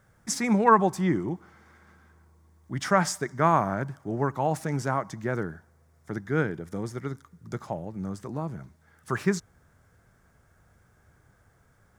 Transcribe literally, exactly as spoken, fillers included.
seem horrible to you, we trust that God will work all things out together for the good of those that are the called and those that love him. For his